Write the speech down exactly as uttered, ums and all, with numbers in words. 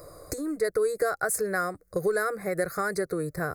Team Jatoi کا اصل نام غلام حیدر خان جتوئی تھا۔